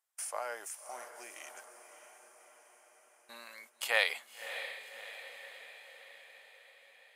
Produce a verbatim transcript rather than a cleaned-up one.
five-point lead. Okay.